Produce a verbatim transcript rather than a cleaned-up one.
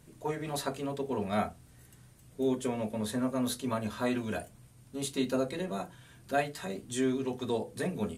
小指の先のところが包丁のこの背中の隙間に入るぐらいにしていただければ、だいたいじゅうろくどぜん後に